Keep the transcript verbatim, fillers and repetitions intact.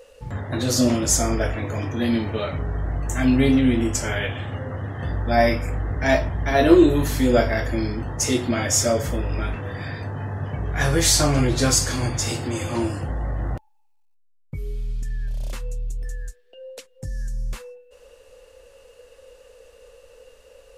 I just don't want to sound like I'm complaining, but I'm really really tired. Like I I don't even feel like I can take myself home. I, I wish someone would just come and take me home.